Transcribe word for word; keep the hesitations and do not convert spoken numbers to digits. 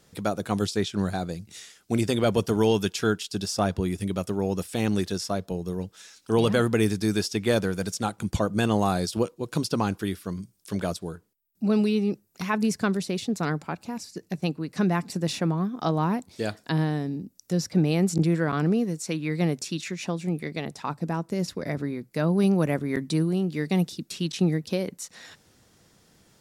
about the conversation we're having. When you think about what the role of the church to disciple, you think about the role of the family to disciple, the role, the role yeah. of everybody to do this together, that it's not compartmentalized. What what comes to mind for you from, from God's word? When we have these conversations on our podcast, I think we come back to the Shema a lot. Yeah. Um, those commands in Deuteronomy that say you're going to teach your children, you're going to talk about this wherever you're going, whatever you're doing, you're going to keep teaching your kids.